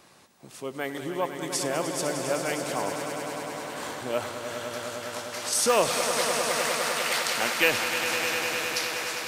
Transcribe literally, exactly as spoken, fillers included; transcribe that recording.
Voor mijn überhaupt nichts her, würde ich sagen, Herr Weinkauf. Ja. So. Danke.